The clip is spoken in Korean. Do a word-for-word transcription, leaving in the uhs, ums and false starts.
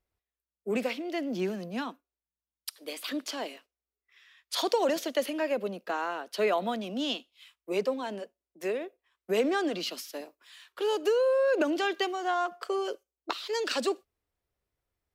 우리가 힘든 이유는요, 내 상처예요. 저도 어렸을 때 생각해 보니까 저희 어머님이 외동아들, 외며느리셨어요. 그래서 늘 명절 때마다 그 많은 가족